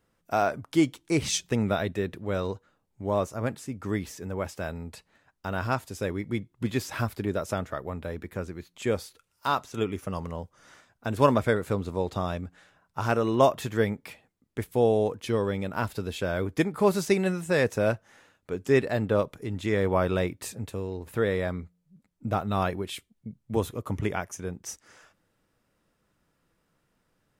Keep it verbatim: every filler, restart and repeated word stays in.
uh, gig-ish thing that I did, Will, was I went to see Grease in the West End, and I have to say, we we we just have to do that soundtrack one day because it was just absolutely phenomenal, and it's one of my favourite films of all time. I had a lot to drink before, during, and after the show. Didn't cause a scene in the theatre, but did end up in G A Y late until three a.m. that night, which was a complete accident.